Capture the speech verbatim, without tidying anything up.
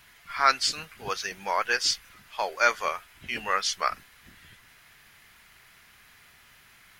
Hansen was a modest, however humorous man.